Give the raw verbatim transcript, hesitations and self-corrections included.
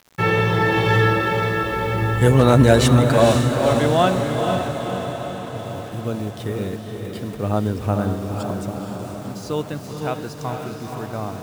여러분 안녕하십니까? Everyone. 이번 이렇게 캠프를 하면서 하나님께 감사합니다. I'm so thankful to have this conference before God.